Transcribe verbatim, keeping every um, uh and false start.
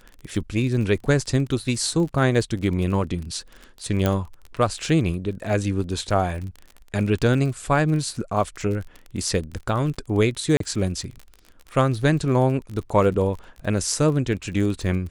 if you please, and request him to be so kind as to give me an audience. Signor Pastrini did as he was desired, and returning five minutes after, he said, "The Count awaits your Excellency." Franz went along the corridor, and a servant introduced him